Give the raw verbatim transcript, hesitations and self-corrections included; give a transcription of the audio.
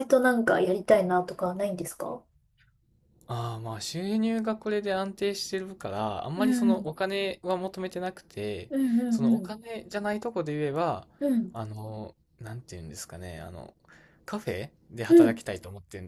となんかやりたいなとかはないんですか？ああ、まあ収入がこれで安定してるから、あんまりそのうん。お金は求めてなくて、うんうそのおんうん。金じゃないとこで言えば、うん。あの、なんていうんですかね、あの、カフェでうん。働きたいと思ってるん